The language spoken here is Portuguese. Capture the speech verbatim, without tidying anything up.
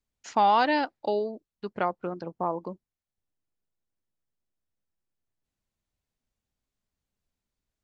Fora ou do próprio antropólogo?